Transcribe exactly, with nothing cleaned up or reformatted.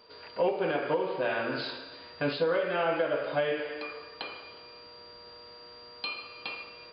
open at both ends. And so right now I've got a pipe